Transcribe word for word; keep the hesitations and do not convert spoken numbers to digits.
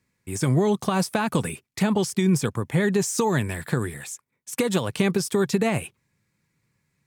and world-class faculty, Temple students are prepared to soar in their careers. Schedule a campus tour today